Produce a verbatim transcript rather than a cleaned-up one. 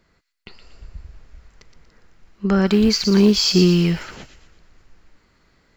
борис моисеев